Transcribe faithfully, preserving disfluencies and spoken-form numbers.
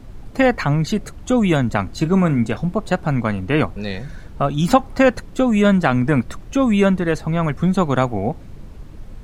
이석태 당시 특조위원장, 지금은 이제 헌법재판관인데요. 네. 어, 이석태 특조위원장 등 특조위원들의 성향을 분석을 하고